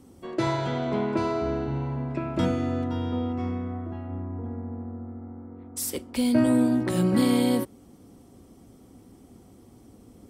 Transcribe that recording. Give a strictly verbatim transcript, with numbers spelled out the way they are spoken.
Sé que nunca me